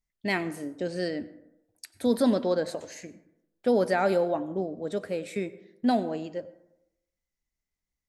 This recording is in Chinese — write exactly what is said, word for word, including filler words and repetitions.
那样子，就是做这么多的手续。就我只要有网络，我就可以去弄我一的